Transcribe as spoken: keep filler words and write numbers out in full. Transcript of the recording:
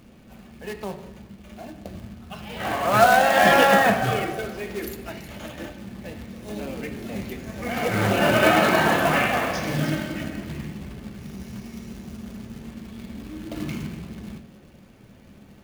Ready to? Thank you. Thank you.